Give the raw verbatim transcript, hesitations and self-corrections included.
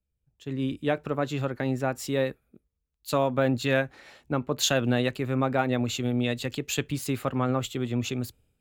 czyli jak prowadzić organizację, co będzie nam potrzebne, jakie wymagania musimy mieć, jakie przepisy i formalności będzie musimy